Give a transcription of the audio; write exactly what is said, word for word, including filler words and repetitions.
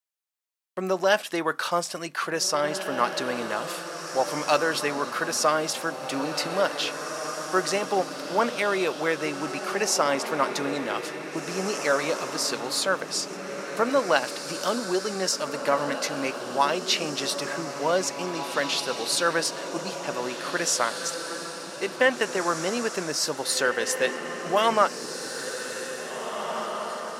From the left, they were constantly criticized for not doing enough, while from others they were criticized for doing too much. For example, one area where they would be criticized for not doing enough would be in the area of the civil service. From the left, the unwillingness of the government to make wide changes to who was in the French civil service would be heavily criticized. It meant that there were many within the civil service that, while not